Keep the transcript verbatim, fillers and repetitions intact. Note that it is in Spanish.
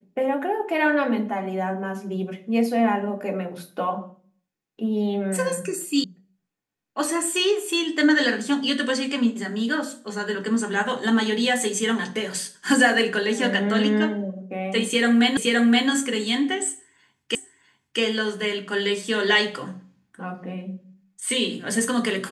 Pero creo que era una mentalidad más libre y eso era algo que me gustó. Y ¿Sabes que sí? O sea, sí, sí, el tema de la religión. Y yo te puedo decir que mis amigos, o sea, de lo que hemos hablado, la mayoría se hicieron ateos. O sea, del colegio católico, mm, ok. se hicieron menos, hicieron menos creyentes que los del colegio laico. Ok. Sí, o sea, es como que le